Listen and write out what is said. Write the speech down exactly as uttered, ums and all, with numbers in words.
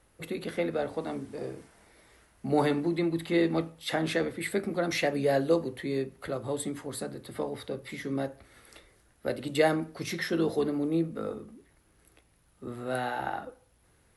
نکته‌ای که خیلی برای خودم مهم بود این بود که ما چند شب پیش فکر میکنم شب یلدا بود توی کلاب هاوس این فرصت اتفاق افتاد پیش اومد و دیگه جمع کوچیک شده و خودمونی و